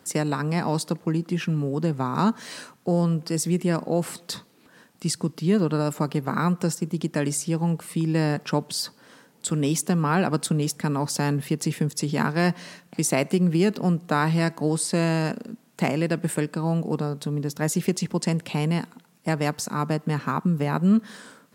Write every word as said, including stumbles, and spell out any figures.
sehr lange aus der politischen Mode war. Und es wird ja oft diskutiert oder davor gewarnt, dass die Digitalisierung viele Jobs zunächst einmal, aber zunächst kann auch sein vierzig, fünfzig Jahre beseitigen wird und daher große Teile der Bevölkerung oder zumindest dreißig, vierzig Prozent keine Erwerbsarbeit mehr haben werden.